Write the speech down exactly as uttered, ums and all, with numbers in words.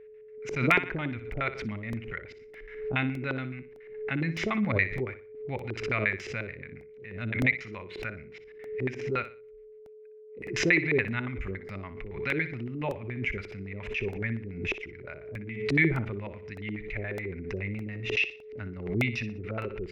So that kind of perks my interest. And um, and in some ways, what, what this guy is saying, and it makes a lot of sense, is that, say Vietnam, for example, there is a lot of interest in the offshore wind industry there. And you do have a lot of the U K and Danish and Norwegian developers